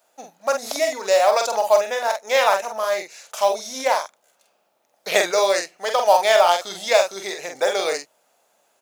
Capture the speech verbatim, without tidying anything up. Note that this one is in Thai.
มันเหี้ยอยู่แล้วเราจะมองเขาในแง่ร้ายทำไมเขาเหี้ยเห็นเลยไม่ต้องมองแง่ร้ายคือเหี้ยคือเห็นได้เลย